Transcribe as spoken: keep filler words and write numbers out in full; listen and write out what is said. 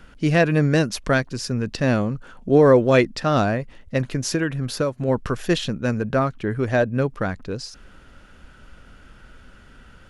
He had an immense practice in the town, wore a white tie, and considered himself more proficient than the doctor, who had no practice.